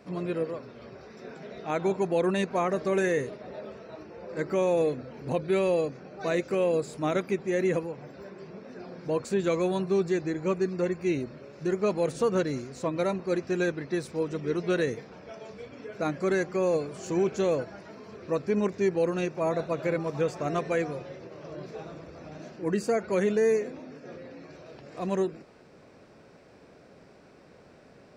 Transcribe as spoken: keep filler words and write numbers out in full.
मंदिर आग को बरुणेई पहाड़ तले एक भव्य पाइक स्मारकी तैयारी हब। बक्सी जगबंधु जे दीर्घ दिन धरिकी दीर्घ वर्ष धरी संग्राम करथिले ब्रिटिश फौज विरुद्ध रे तांकर एक सुउच्च प्रतिमूर्ति बरुणेई पहाड़ पाखे मध्य स्थान पाइब। ओडिशा कहिले आमर